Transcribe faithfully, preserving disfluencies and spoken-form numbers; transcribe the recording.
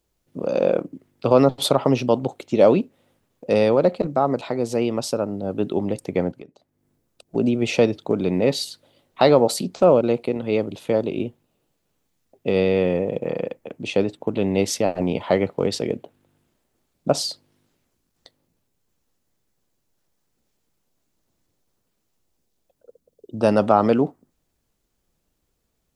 آه، هو انا بصراحة مش بطبخ كتير قوي، آه، ولكن بعمل حاجة زي مثلا بيض اومليت جامد جدا، ودي بشهادة كل الناس. حاجة بسيطة ولكن هي بالفعل ايه، آه، بشهادة كل الناس يعني حاجة كويسة جدا. بس. ده انا بعمله.